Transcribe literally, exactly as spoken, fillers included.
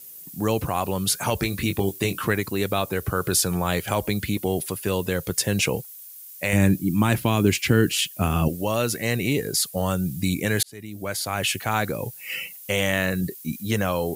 real problems, helping people think critically about their purpose in life, helping people fulfill their potential. And my father's church uh, was and is on the inner city, West Side Chicago. And, you know,